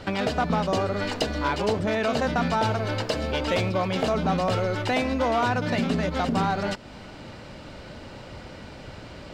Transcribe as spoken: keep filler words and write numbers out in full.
En el tapador, agujeros de tapar, y tengo mi soldador, tengo arte en destapar.